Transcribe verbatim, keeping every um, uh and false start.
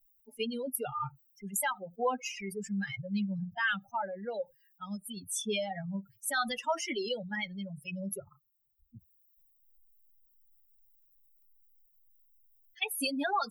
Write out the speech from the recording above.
肥牛卷，就是下火锅吃，就是买的那种很大块的肉，然后自己切，然后像在超市里也有卖的那种肥牛卷，还行，挺好